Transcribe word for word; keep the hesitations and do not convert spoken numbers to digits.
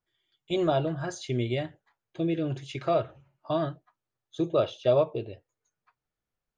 این معلوم هست چی میگه؟ تو میری اون تو چی کار؟ هان؟ زود باش جواب بده.